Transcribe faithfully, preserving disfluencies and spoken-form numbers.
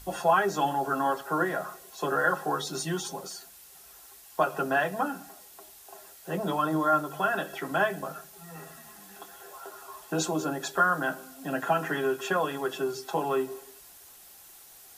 no-fly zone over North Korea, so their Air Force is useless. But the magma, they can go anywhere on the planet through magma. This was an experiment in a country, Chile, which is totally